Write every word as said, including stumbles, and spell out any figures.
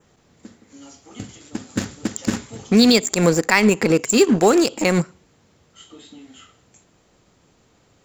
немецкий музыкальный коллектив boney m